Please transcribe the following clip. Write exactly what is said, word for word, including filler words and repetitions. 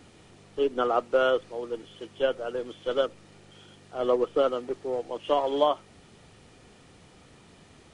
سيدنا العباس مولى السجاد عليهم السلام. أهلا وسهلا بكم. ما شاء الله